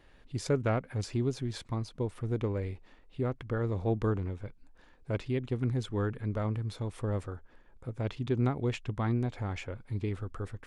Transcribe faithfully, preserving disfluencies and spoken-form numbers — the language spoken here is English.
He said that, as he was responsible for the delay, he ought to bear the whole burden of it, that he had given his word and bound himself forever, but that he did not wish to bind Natasha and gave her perfect